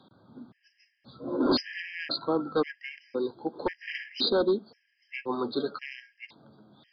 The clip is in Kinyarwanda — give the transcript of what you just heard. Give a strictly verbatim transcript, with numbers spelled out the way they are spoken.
bw'abadayimoni kuko ishyari uwo mugereka